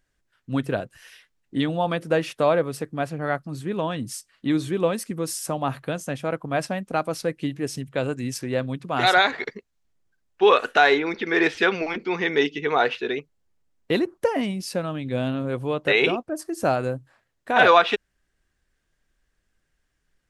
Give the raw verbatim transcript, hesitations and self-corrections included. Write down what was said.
Muito irado. E em um momento da história, você começa a jogar com os vilões. E os vilões que você, são marcantes na história começam a entrar pra sua equipe, assim, por causa disso. E é muito massa. Caraca. Pô, tá aí um que merecia muito um remake remaster, hein? Ele tem, se eu não me engano. Eu vou até dar Tem? uma pesquisada. Ah, Cara, eu achei